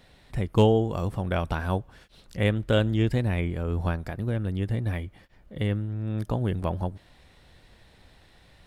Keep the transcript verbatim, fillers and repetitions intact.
thầy cô ở phòng đào tạo, em tên như thế này, ừ, hoàn cảnh của em là như thế này, em có nguyện vọng học